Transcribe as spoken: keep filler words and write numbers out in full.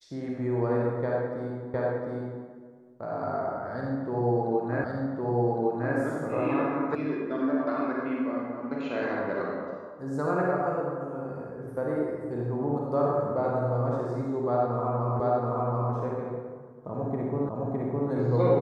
شيبي وكارتي كارتي فعنده عنده ناس رهان. الزمالك عندك مين بقى؟ ما عندكش اي حد دلوقتي. الزمالك اعتقد الفريق في الهجوم اتضر بعد ما مشى زيزو، بعد ما عمل بعد ما عمل مشاكل، فممكن يكون ممكن يكون الهجوم